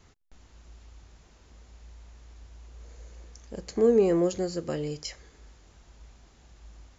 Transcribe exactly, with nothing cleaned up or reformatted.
от мумии можно заболеть